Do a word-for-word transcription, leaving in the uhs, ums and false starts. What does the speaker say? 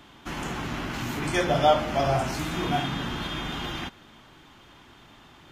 ठीक है दादा बघा, सी यू नाही.